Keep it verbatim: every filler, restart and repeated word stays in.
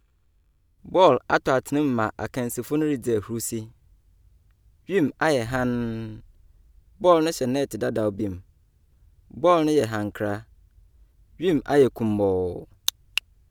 Ball atɔ atena mu ma akansifo no ridzi ahurusi. Wim ayɛ hann. Ball no hyɛ net dadaw bi mu. Ball no yɛ hankra. Wim ayɛ kumbɔɔ.